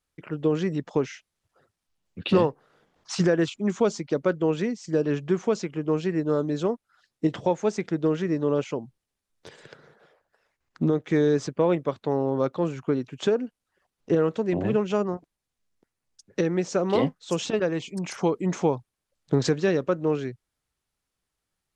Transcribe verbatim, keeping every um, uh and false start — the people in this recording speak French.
c'est que le danger il est proche. Ok. Non, s'il allège une fois, c'est qu'il n'y a pas de danger. S'il allège deux fois, c'est que le danger il est dans la maison. Et trois fois, c'est que le danger il est dans la chambre. Donc euh, ses parents ils partent en vacances, du coup elle est toute seule. Et elle entend des bruits Ouais. dans le jardin. Elle met sa main, Ok. son chien il allège une fois, une fois. Donc ça veut dire il n'y a pas de danger.